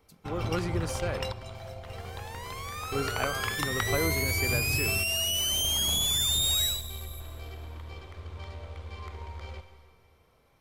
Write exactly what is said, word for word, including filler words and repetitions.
What, what is he gonna say? What is, I don't, you know, the players are gonna say that too.